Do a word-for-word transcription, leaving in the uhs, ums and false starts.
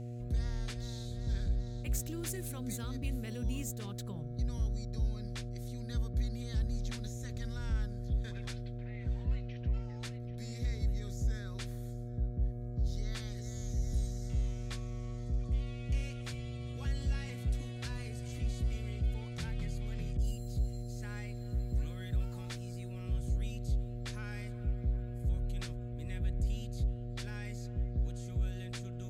Exclusive from Zambian Melodies dot com. You know how we doing. If you never been here, I need you on the second line. Behave yourself. Yes. Hey, one life, two eyes, three spirit, four targets, money each side. Glory don't come easy, one must reach high. Fucking up, me never teach lies. What you willing to do